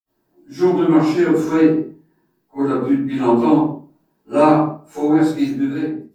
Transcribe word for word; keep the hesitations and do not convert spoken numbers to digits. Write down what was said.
Jour de marché au frais, quoi, la plus depuis longtemps, là, faut voir ce qu'il buvait.